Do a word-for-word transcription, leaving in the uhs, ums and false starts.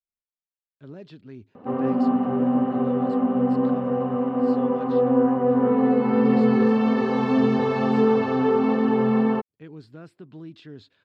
Allegedly, the banks of the river below us were once covered with so much yarn. It was thus the bleachers